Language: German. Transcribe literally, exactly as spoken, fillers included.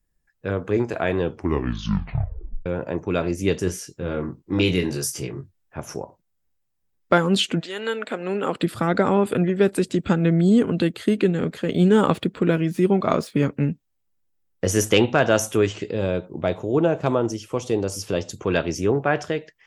äh, bringt eine polarisierte, äh, ein polarisiertes äh, Mediensystem hervor. Bei uns Studierenden kam nun auch die Frage auf, inwieweit sich die Pandemie und der Krieg in der Ukraine auf die Polarisierung auswirken. Es ist denkbar, dass durch äh, bei Corona kann man sich vorstellen, dass es vielleicht zur Polarisierung beiträgt.